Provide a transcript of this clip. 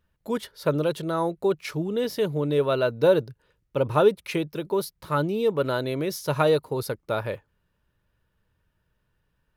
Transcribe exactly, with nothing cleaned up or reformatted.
कुछ संरचनाओं को छूने से होने वाला दर्द प्रभावित क्षेत्र को स्थानीय बनाने में सहायक हो सकता है।